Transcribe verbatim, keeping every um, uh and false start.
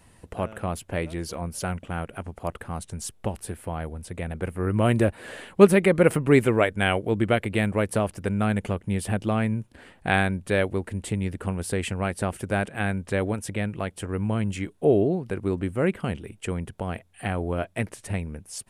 podcast pages on SoundCloud, Apple Podcast and Spotify. Once again, a bit of a reminder. We'll take a bit of a breather right now. We'll be back again right after the nine o'clock news headline, and uh, we'll continue the conversation right after that. And uh, once again, like to remind you all that we'll be very kindly joined by our entertainment